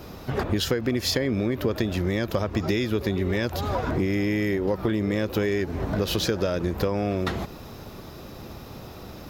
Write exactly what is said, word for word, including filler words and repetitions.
Isso vai beneficiar em muito o atendimento, a rapidez do atendimento e o acolhimento aí da sociedade. Então,